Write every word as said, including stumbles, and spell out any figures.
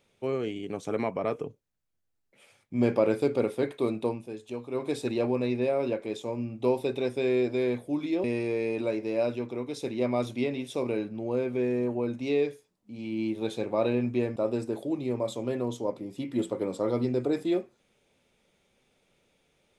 y nos sale más barato. Me parece perfecto, entonces yo creo que sería buena idea, ya que son doce trece de julio, eh, la idea yo creo que sería más bien ir sobre el nueve o el diez y reservar en bien desde junio más o menos o a principios para que nos salga bien de precio.